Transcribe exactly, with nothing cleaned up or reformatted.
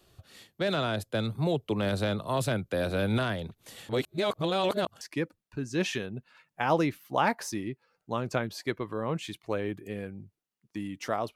venäläisten muuttuneeseen asenteeseen näin. Skip position, Ali Flaxey, longtime skip of her own, she's played in the trials